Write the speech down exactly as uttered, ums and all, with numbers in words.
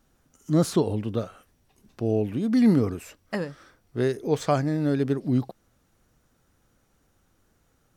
nasıl oldu da boğulduğu bilmiyoruz. Evet. Ve o sahnenin öyle bir uyku